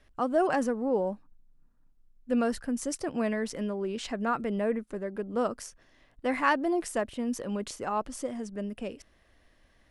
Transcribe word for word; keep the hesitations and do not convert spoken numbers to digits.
Although, as a rule, the most consistent winners in the leash have not been noted for their good looks, there have been exceptions in which the opposite has been the case.